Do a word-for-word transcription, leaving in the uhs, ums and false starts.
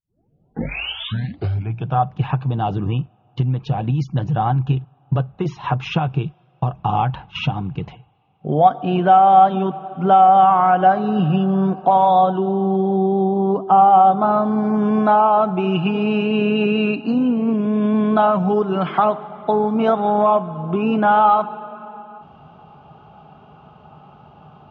पहले किताब के हक में नाज़िल हुई, जिनमें चालीस नजरान के, बत्तीस हबशा के और आठ शाम के थे। वइज़ा युत्ला अलैहिम क़ालू आमन्ना बिही इन्नहुल हक़्क़ु मिर रब्बिना